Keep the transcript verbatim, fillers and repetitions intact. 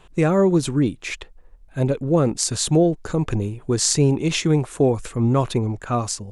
The hour was reached, and at once a small company was seen issuing forth from Nottingham Castle.